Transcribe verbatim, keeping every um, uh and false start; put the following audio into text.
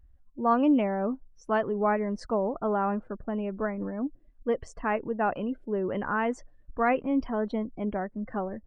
Long and narrow, slightly wider in skull, allowing for plenty of brain room, lips tight without any flew, and eyes bright and intelligent and dark in color.